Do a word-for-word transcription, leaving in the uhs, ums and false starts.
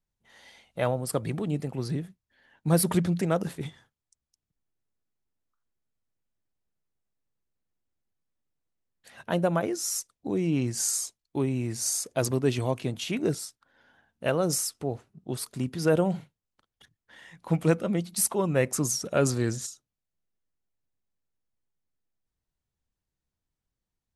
É uma música bem bonita, inclusive. Mas o clipe não tem nada a ver. Ainda mais os, os, as bandas de rock antigas, elas, pô, os clipes eram completamente desconexos às vezes.